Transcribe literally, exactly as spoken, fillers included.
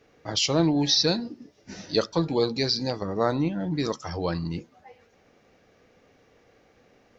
Ɛecra n wussan yeqqel-d urgaz-nni abeṛṛani armi d lqahwa-nni.